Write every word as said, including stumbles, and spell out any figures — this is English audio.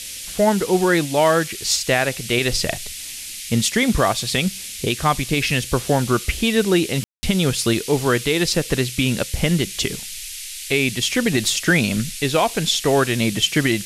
performed over a large static dataset. In stream processing, a computation is performed repeatedly and continuously over a dataset that is being appended to. A distributed stream is often stored in a distributed